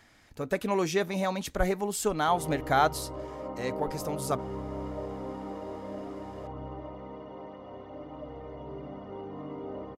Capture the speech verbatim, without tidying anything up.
Então a tecnologia vem realmente para revolucionar os mercados é, com a questão dos